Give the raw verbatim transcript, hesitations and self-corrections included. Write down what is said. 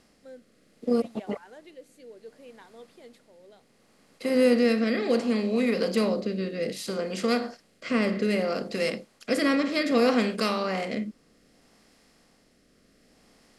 我演完了这个戏，我就可以拿到片酬了。对对对，反正我挺无语的，就对对对，是的，你说的太对了，对，而且他们片酬又很高，哎。